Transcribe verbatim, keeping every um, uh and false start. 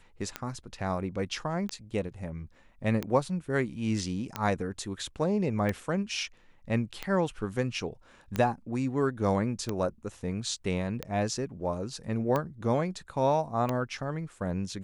his hospitality by trying to get at him, and it wasn't very easy either to explain in my French and Carol's provincial that we were going to let the thing stand as it was and weren't going to call on our charming friends